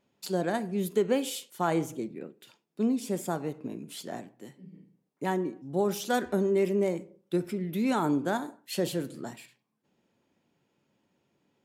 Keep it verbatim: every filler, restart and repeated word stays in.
yüzde beş faiz geliyordu. Bunu hiç hesap etmemişlerdi. Yani borçlar önlerine döküldüğü anda şaşırdılar.